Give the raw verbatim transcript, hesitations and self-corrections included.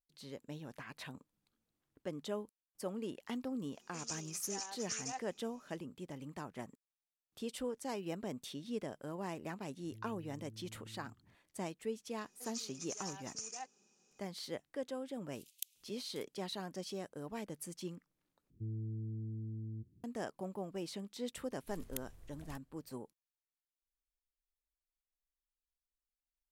直没有达成。本周，总理安东尼·阿尔巴尼斯致函各州和领地的领导人，提出在原本提议的额外两百亿澳元的基础上，再追加三十亿澳元。但是各州认为，即使加上这些额外的资金，的公共卫生支出的份额仍然不足。